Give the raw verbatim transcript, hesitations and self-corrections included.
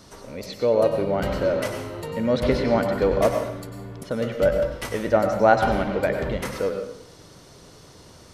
So when we scroll up, we want it to, in most cases, we want it to go up some image, but if it's on its last one, we want to go back again. So